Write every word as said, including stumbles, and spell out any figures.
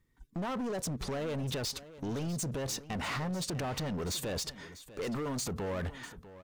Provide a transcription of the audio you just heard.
Narby lets him play and he just leans a bit and hammers the dart in with his fist. It ruins the board.